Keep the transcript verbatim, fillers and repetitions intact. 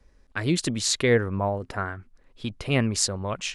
I used to be scared of him all the time. He'd tan me so much.